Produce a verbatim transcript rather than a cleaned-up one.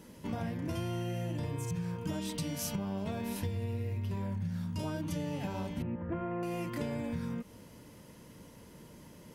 My mittens, much too small, I figure. One day I'll be bigger.